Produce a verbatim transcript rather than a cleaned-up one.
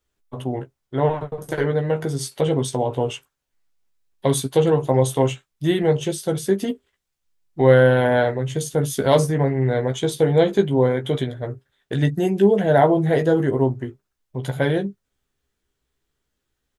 على طول، اللي هو تقريبا المركز ال ستاشر وال سبعتاشر، أو ال ستاشر وال خمستاشر، دي مانشستر سيتي ومانشستر س- قصدي من مانشستر يونايتد وتوتنهام. الاتنين دول هيلعبوا نهائي دوري أوروبي، متخيل؟